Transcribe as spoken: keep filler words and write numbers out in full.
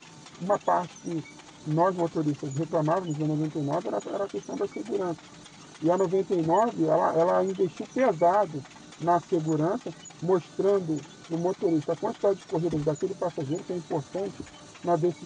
uma parte que nós motoristas reclamávamos em noventa e nove era, era a questão da segurança. E a noventa e nove, ela, ela investiu pesado na segurança, mostrando o motorista a quantidade de corridas daquele passageiro, que é importante na decisão